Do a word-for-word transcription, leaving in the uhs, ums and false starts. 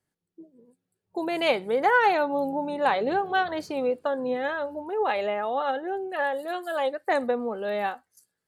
อือ กู manage ไม่ได้อะมึง กูมีหลายเรื่องมากในชีวิตตอนเนี้ย กูไม่ไหวแล้วอะ เรื่องงาน เรื่องอะไรก็เต็มไปหมดเลยอะ